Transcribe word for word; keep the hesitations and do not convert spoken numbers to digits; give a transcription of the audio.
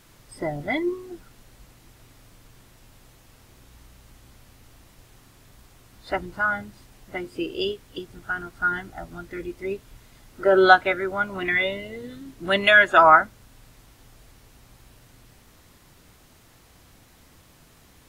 seven, seven times. I see eight, eighth and final time at one thirty-three. Good luck, everyone. Winner is, winners are